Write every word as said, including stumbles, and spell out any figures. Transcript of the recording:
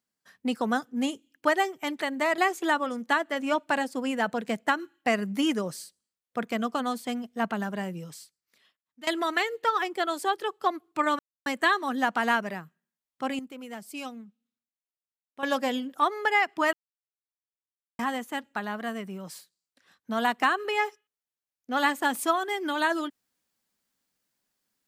ni, como, ni pueden entenderles la voluntad de Dios para su vida porque están perdidos, porque no conocen la palabra de Dios. Del momento en que nosotros comprometamos la palabra por intimidación, por lo que el hombre puede, deja de ser palabra de Dios. No la cambies, no la sazones, no la adulteres.